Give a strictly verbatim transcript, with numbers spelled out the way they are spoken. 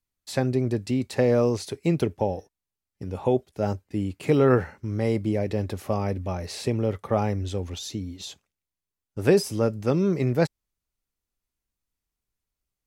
sending the details to Interpol in the hope that the killer may be identified by similar crimes overseas. This led them investigating